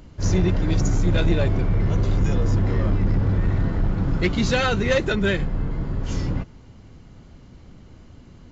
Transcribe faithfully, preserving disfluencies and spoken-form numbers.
Decide aqui neste seguir à direita. Antes dela se acabar. Aqui já à direita, André.